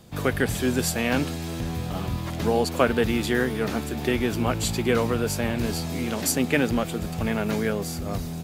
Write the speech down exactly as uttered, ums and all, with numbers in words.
quicker through the sand. Um, rolls quite a bit easier. You don't have to dig as much to get over the sand. As you don't sink in as much with the twenty-nine wheels. Um,